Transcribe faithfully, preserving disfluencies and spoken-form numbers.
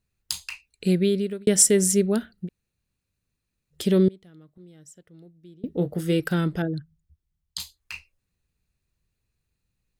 Ebiyiriro bya Ssezzibwa kilomita amakumi asatu mu bbiri okuva e Kampala.